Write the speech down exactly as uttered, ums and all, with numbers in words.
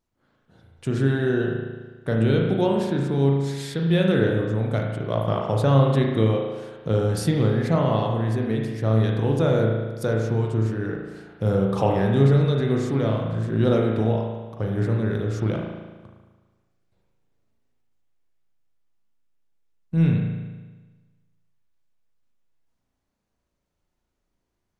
就是感觉不光是说身边的人有这种感觉吧，反正好像这个呃新闻上啊，或者一些媒体上也都在在说，就是呃考研究生的这个数量就是越来越多啊，考研究生的人的数量。嗯